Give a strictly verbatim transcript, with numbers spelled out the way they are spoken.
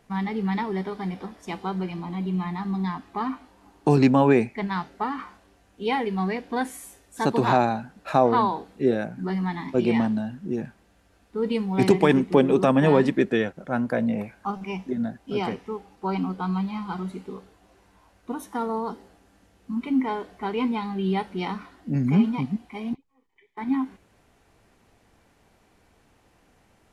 Mana di mana udah tahu kan itu. Siapa, bagaimana, di mana, mengapa. Oh, lima W. Kenapa? Iya, lima W plus satu, satu H. How. How. Iya. Bagaimana? Bagaimana? Iya. Itu dimulai. Itu poin-poin utamanya kan. Wajib itu ya, rangkanya ya. Oke. Okay. Iya, okay. Itu poin utamanya harus itu. Terus kalau mungkin ka kalian yang lihat ya, mm-hmm. kayaknya kayaknya ceritanya